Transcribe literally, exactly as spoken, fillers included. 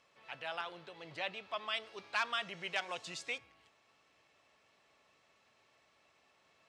adalah untuk menjadi pemain utama di bidang logistik,